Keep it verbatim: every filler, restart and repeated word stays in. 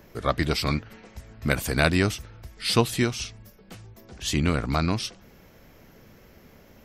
rápido son mercenarios, socios, sino hermanos,